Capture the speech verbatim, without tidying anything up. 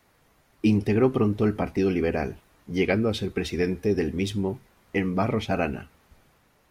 Integró pronto el Partido Liberal, llegando a ser presidente del mismo en Barros Arana.